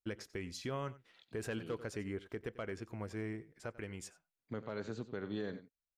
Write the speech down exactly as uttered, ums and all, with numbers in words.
la expedición, entonces a él le toca seguir. ¿Qué te parece como ese, esa premisa? Me parece súper bien.